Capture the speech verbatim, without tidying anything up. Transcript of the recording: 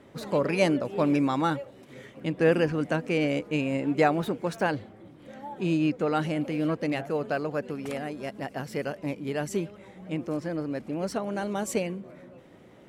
pues, corriendo con mi mamá. Entonces resulta que eh, llevamos un costal y toda la gente, y uno tenía que botar lo que tuviera y, hacer, y era así. Entonces nos metimos a un almacén